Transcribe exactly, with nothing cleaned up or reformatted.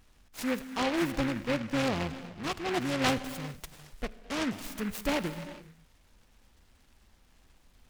She has always been a good girl, not one of your like sorts, but honest and steady.